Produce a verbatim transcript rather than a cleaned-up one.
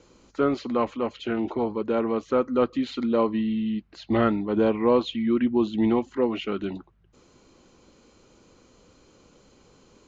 لافلافچنکو و در وسط لاتیس لاویتمن و در راست یوری بوزمینوف را مشاهده می‌کنید.